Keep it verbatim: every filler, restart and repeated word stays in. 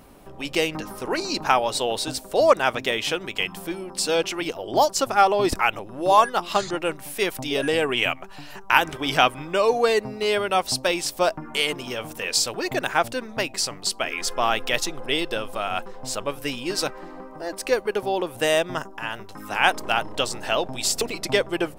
We gained three power sources for navigation, we gained food, surgery, lots of alloys, and one hundred fifty Elerium. And we have nowhere near enough space for any of this, so we're going to have to make some space by getting rid of uh, some of these. Let's get rid of all of them, and that. That doesn't help. We still need to get rid of